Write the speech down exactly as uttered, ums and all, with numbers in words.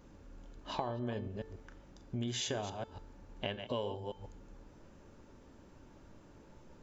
Harmon, Misha, and O.